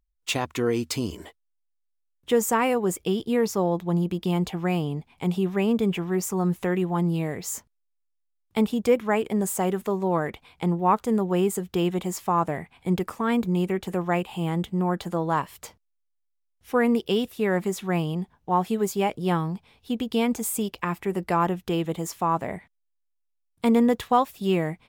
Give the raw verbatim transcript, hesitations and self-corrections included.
Chapter eighteen. Josiah was eight years old when he began to reign, and he reigned in Jerusalem thirty-one years. And he did right in the sight of the Lord, and walked in the ways of David his father, and declined neither to the right hand nor to the left. For in the eighth year of his reign, while he was yet young, he began to seek after the God of David his father. And in the twelfth year,